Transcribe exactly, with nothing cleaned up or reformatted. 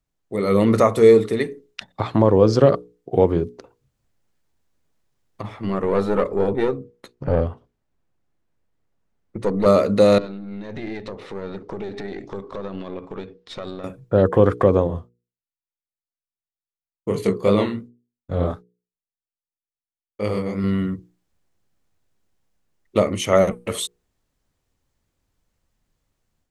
والالوان بتاعته ايه قلت لي؟ احمر وازرق وابيض. احمر وازرق وابيض. اه. طب ده ده النادي ايه؟ طب في كرة ايه؟ كرة قدم ولا كرة سلة؟ آه، كرة قدم اه. كرة القدم. اه. أم... لا مش عارف.